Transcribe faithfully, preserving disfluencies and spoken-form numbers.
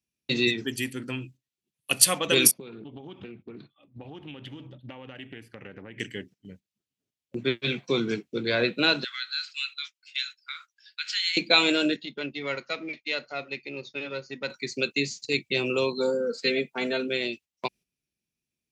जी। जीत एकदम अच्छा पता बिल्कुल, वो बहुत बिल्कुल। बहुत मजबूत दावादारी पेश कर रहे थे भाई क्रिकेट में। बिल्कुल, बिल्कुल यार इतना ज़बरदस्त मतलब खेल था। अच्छा यही काम इन्होंने टी ट्वेंटी वर्ल्ड कप में किया था, लेकिन उसमें वैसी बदकिस्मती से कि हम लोग सेमीफाइनल में